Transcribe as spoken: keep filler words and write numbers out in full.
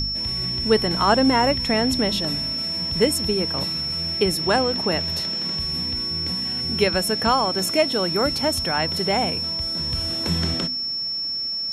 With an automatic transmission, this vehicle is well equipped. Give us a call to schedule your test drive today.